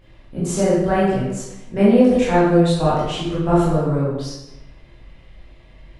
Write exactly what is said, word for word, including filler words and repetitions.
Instead of blankets, many of the travelers thought that cheaper buffalo robes